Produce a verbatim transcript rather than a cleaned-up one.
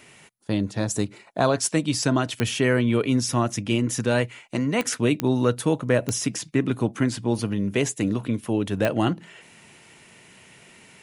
Fantastic. Alex, thank you so much for sharing your insights again today. And next week, we'll uh, talk about the six biblical principles of investing. Looking forward to that one.